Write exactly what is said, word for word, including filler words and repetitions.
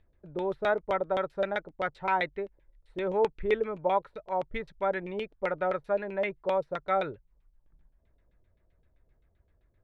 दोसर प्रदर्शनक पछाति, सेहो फिल्म बॉक्स ऑफिस पर नीक प्रदर्शन नहि कऽ सकल।